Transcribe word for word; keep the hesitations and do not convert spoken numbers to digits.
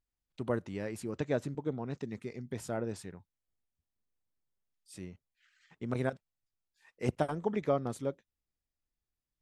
tu partida. Y si vos te quedas sin Pokémones, tenés que empezar de cero. Sí. Imagínate, es tan complicado Nuzlocke.